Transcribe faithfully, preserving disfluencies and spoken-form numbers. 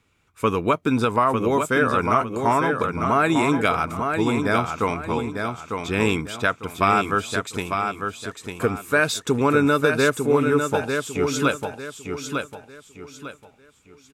For the weapons of our warfare are not carnal, but mighty in God, for pulling down strongholds. James chapter five, verse sixteen. Confess to one another, therefore, your faults, your slip, your slip, your slip.